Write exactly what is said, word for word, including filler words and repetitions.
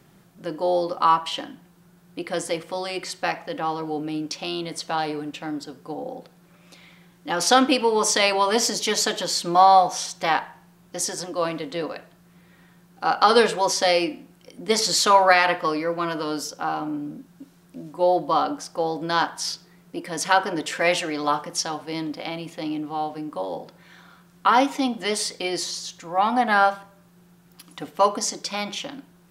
the gold option because they fully expect the dollar will maintain its value in terms of gold. Now, some people will say, well, this is just such a small step. This isn't going to do it. Uh, others will say, this is so radical. You're one of those um, gold bugs, gold nuts, because how can the Treasury lock itself into anything involving gold? I think this is strong enough to focus attention